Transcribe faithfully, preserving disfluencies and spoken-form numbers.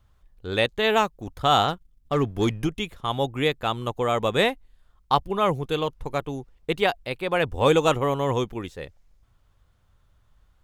লেতেৰা কোঠা আৰু বৈদ্যুতিক সামগ্ৰীয়ে কাম নকৰাৰ বাবে আপোনাৰ হোটেলত থকাটো এতিয়া একেবাৰে ভয়লগা ধৰণৰ হৈ পৰিছে।